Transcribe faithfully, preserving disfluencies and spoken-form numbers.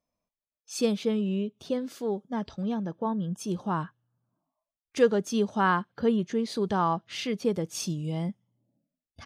献身于天父那同样的光明计划。这个计划可以追溯到世界的起源，